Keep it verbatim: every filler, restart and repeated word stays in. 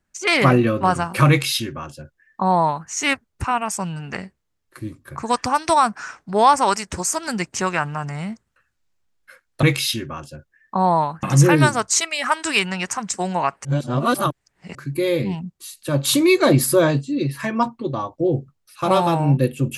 실, 반려동물. 맞아. 결핵실, 맞아. 어, 실 팔았었는데. 그니까. 그것도 한동안 모아서 어디 뒀었는데 기억이 안 나네. 결핵실, 맞아. 어, 진짜 살면서 나는, 취미 한두 개 있는 게 참 좋은 것 같아. 그게 응, 진짜 취미가 있어야지 살맛도 나고 어. 살아가는데 좀